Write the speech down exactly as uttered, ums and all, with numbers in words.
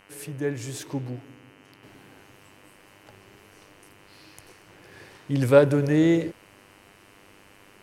fidèle jusqu'au bout. Il va donner